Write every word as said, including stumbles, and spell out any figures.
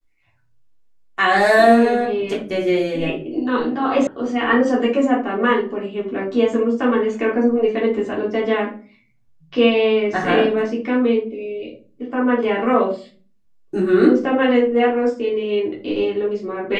Ah, ya, Eh, ya, ya, ya, ya. sí, no, no, es, o sea, a no ser de que sea tamal, por ejemplo, aquí hacemos tamales, creo que son diferentes a los de allá, que es eh, Ajá. básicamente el tamal de arroz. Los Ujú. tamales de arroz tienen eh, lo mismo,